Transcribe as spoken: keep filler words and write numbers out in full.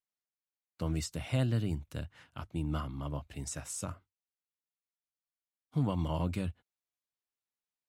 De visste heller inte att min mamma var prinsessa. Hon var mager